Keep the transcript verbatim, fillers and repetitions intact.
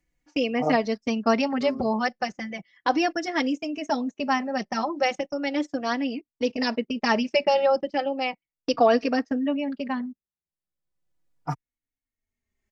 Famous है हाँ। अरिजीत सिंह का और ये मुझे हम्म। बहुत पसंद है। अभी आप मुझे हनी सिंह के सॉन्ग्स के बारे में बताओ, वैसे तो मैंने सुना नहीं है लेकिन आप इतनी तारीफें कर रहे हो तो चलो मैं ये कॉल के बाद सुन लूंगी उनके गाने।